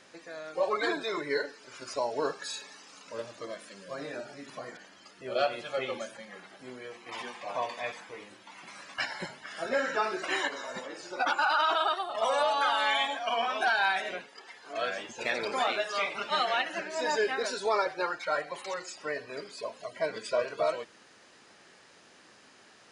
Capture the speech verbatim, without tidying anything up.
What we're going to do here, if this all works... What if I put my finger? Well, yeah, I need fire. You what happens if I put my finger? You will be called ice cream. I've never done this before, by the way. This is a... Oh, nine! Oh, nine! Can't even see. Oh, why does everyone have cameras? This is one I've never tried before. It's brand new, so I'm kind of excited about it.